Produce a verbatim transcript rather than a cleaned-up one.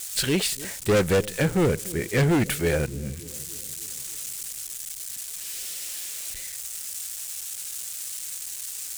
der wird erhöht, erhöht werden.